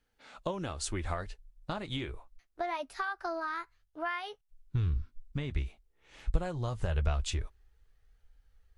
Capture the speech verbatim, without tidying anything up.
Oh no, sweetheart, not at you. But I talk a lot, right? Hmm, maybe. But I love that about you.